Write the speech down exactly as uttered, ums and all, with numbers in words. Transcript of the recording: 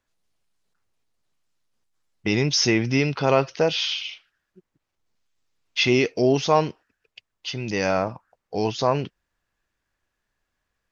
Benim sevdiğim karakter şey Oğuzhan kimdi ya? Oğuzhan